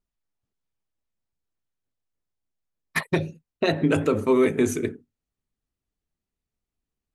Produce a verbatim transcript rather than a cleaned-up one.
No, tampoco ese.